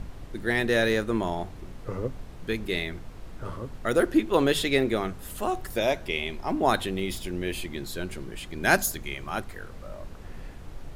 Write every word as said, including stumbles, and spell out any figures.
the granddaddy of them all, uh-huh. big game. Uh-huh. Are there people in Michigan going, fuck that game? I'm watching Eastern Michigan, Central Michigan. That's the game I care about.